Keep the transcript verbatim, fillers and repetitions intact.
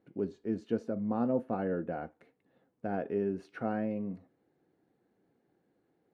was is just a mono fire deck that is trying